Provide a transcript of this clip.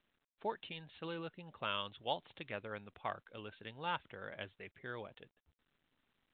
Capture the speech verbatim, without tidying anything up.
Fourteen silly-looking clowns waltzed together in the park, eliciting laughter as they pirouetted.